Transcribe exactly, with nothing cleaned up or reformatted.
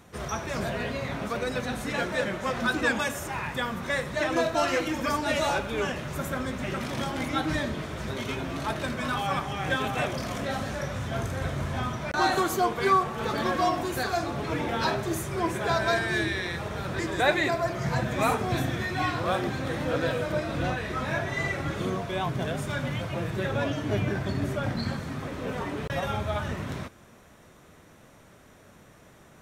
On va donner la fille à terre. T'es un vrai. T'es un vrai. Ça, c'est un mec de quatre-vingts ans. Atem Benafa. T'es un vrai. Auto-champion, quatre-vingts personnes. Attissement, Cavani. David. Attissement, Cavani.